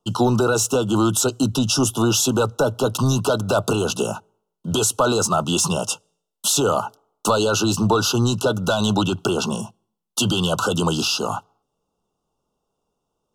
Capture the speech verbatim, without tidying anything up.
Секунды растягиваются, и ты чувствуешь себя так, как никогда прежде. Бесполезно объяснять. Все, твоя жизнь больше никогда не будет прежней. Тебе необходимо еще.